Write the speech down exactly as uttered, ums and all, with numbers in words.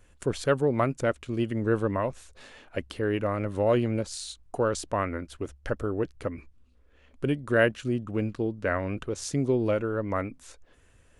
For several months after leaving Rivermouth, I carried on a voluminous correspondence with Pepper Whitcomb, but it gradually dwindled down to a single letter a month,